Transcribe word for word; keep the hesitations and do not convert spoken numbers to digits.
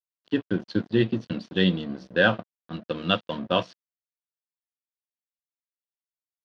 Kif il-tutlayt i ttmeslayen yimezdaɣ n temnaḍt n Basque?